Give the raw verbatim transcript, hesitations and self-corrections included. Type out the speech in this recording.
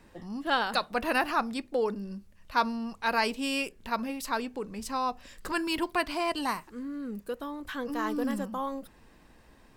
กับวัฒนธรรมญี่ปุ่นทำอะไรที่ทำให้ชาวญี่ปุ่นไม่ชอบคือมันมีทุกประเทศแหละอืมก็ต้องทางการก็น่าจะต้อง